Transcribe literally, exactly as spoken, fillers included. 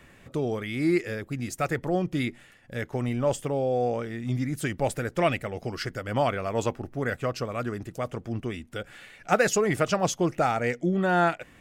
Eh, quindi state pronti eh, con il nostro indirizzo di posta elettronica, lo conoscete a memoria, la rosa purpurea chiocciola radio ventiquattro punto it. Adesso noi vi facciamo ascoltare una